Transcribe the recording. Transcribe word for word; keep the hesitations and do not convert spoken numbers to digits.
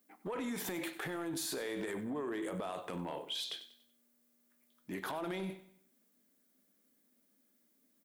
What do you think parents say they worry about the most? The economy?